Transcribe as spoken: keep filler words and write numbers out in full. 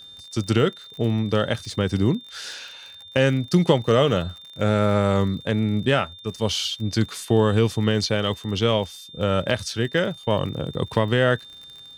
te druk om daar echt iets mee te doen. En toen kwam corona. Um, en ja, dat was natuurlijk voor heel veel mensen en ook voor mezelf uh, echt schrikken. Gewoon uh, ook qua werk.